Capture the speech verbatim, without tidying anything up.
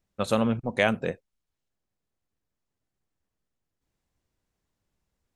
No son lo mismo que antes.